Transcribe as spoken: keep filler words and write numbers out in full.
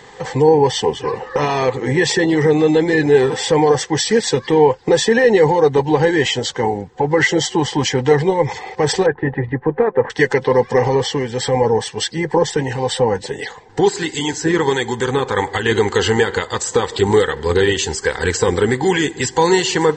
нового созвана. А если они уже намерены самораспуститься, то население города Благовещенского по большинству случаев должно послать этих депутатов, те, которые проголосуют за самороспуск, и просто не голосовать за них. После инициированной губернатором Олегом Кожемяко отставки мэра Благовещенска Александра Мигули, исполняющим